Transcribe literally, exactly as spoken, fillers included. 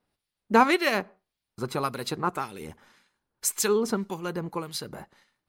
Davide, začala brečet Natálie. Střelil jsem pohledem kolem sebe.